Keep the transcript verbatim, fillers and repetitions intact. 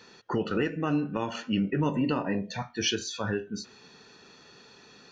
Kurt Rebmann warf ihm immer wieder ein taktisches Verhältnis.